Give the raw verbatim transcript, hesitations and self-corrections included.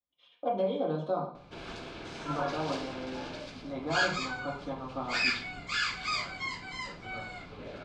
Guarda, io in realtà guardavo le, le gare fino a qualche anno fa,